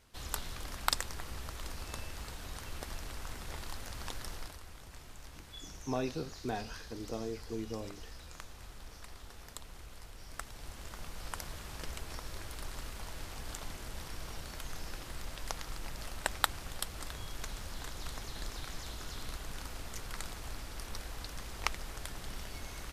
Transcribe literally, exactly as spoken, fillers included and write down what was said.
Mae fy merch yn dair blwydd oed.